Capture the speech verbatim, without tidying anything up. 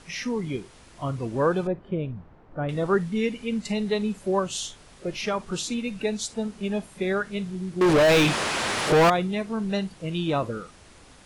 assure you, on the word of a king, that I never did intend any force, but shall proceed against them in a fair and legal way, for I never meant any other.